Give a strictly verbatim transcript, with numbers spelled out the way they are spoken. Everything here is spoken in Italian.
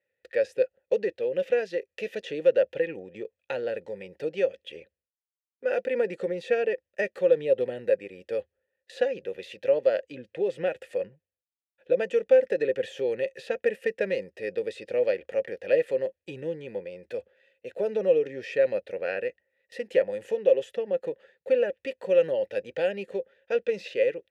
ho detto una frase che faceva da preludio all'argomento di oggi. Ma prima di cominciare, ecco la mia domanda di rito. Sai dove si trova il tuo smartphone? La maggior parte delle persone sa perfettamente dove si trova il proprio telefono in ogni momento e quando non lo riusciamo a trovare, sentiamo in fondo allo stomaco quella piccola nota di panico al pensiero